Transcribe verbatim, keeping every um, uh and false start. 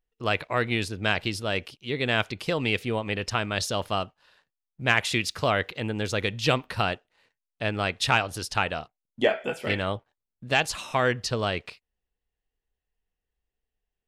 like argues with Mac. He's like, you're going to have to kill me if you want me to tie myself up. Mac shoots Clark, and then there's like a jump cut, and like Childs is tied up. Yeah, that's right. You know, that's hard to like